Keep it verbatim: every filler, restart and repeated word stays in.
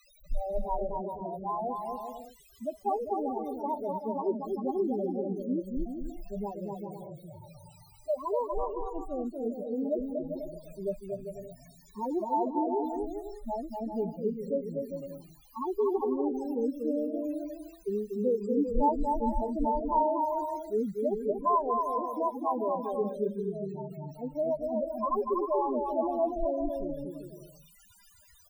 But something like that was very genuine and easy without that. So I don't know how to say in English. I would argue that as a big system, I think that the result of intentional is just as hard as not harder than taking it. And so I think that